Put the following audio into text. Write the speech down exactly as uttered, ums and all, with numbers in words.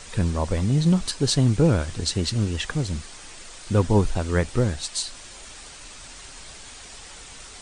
Coon robin is not the same bird as his English cousin, though both have red breasts.